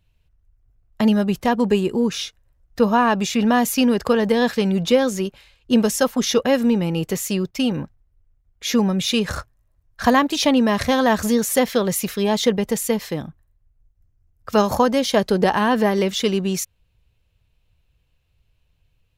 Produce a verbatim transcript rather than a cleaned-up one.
אני מביטה בו בייאוש, תוהה בשביל מה עשינו את כל הדרך לניו ג'רזי, אם בסוף הוא שואב ממני את הסיוטים. כשהוא ממשיך, חלמתי שאני מאחר להחזיר ספר לספרייה של בית הספר. כבר חודש שהתודעה והלב שלי בישראל.